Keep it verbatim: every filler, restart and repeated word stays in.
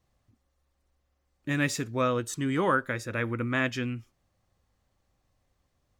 And I said, well, it's New York. I said, I would imagine